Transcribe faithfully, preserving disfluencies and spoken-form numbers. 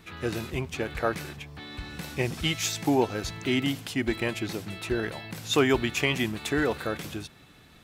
as an inkjet cartridge. And each spool has eighty cubic inches of material. So you'll be changing material cartridges